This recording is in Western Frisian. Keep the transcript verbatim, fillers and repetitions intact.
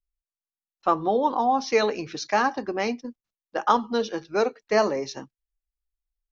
Fan moarn ôf sille yn ferskate gemeenten de amtners it wurk tellizze.